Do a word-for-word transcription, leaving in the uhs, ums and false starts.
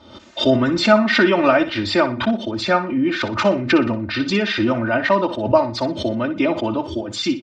火门枪是用来指向突火枪与手铳这种直接使用燃烧的火棒从火门点火的火器。